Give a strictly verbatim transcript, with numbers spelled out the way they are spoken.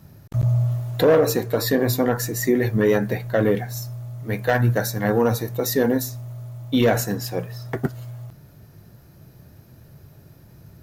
Todas las estaciones son accesibles mediante escaleras, mecánicas en algunas estaciones, y ascensores.